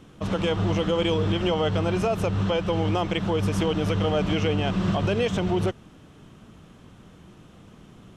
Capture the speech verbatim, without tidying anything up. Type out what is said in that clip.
Как я уже говорил, ливневая канализация, поэтому нам приходится сегодня закрывать движение, а в дальнейшем будет закрывать.